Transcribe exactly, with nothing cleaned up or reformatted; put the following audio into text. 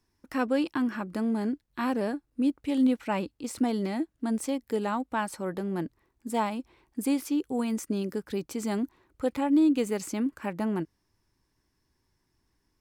हरखाबै आं हाबदोंमोन आरो मिडफील्डनिफ्राय इस्माइलनो मोनसे गोलाव पास हरदोंमोन, जाय जेसी अवेन्सनि गोख्रैथिजों फोथारनि गेजेरसिम खारदोंमोन।